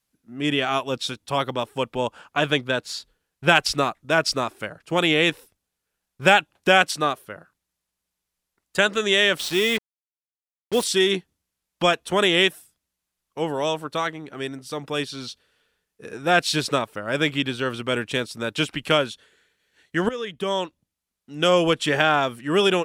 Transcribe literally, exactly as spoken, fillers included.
media outlets to talk about football. I think that's that's not that's not fair. twenty-eighth, that that's not fair. tenth in the A F C, we'll see, but twenty-eighth overall, if we're talking, I mean, in some places, that's just not fair. I think he deserves a better chance than that, just because you really don't know what you have. You really don't